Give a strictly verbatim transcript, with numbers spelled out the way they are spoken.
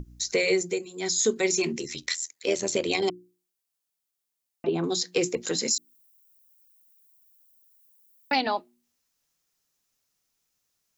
ustedes de niñas súper científicas. Esas serían las que haríamos este proceso. Bueno,